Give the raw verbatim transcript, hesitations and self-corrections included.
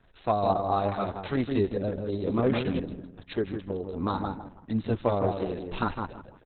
far I have treated of the emotion attributable to man, insofar as he is passive.